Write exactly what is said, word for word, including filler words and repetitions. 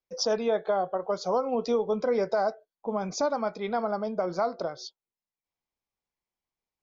seria que, per qualsevol motiu o contrarietat, començàrem a trinar malament dels altres.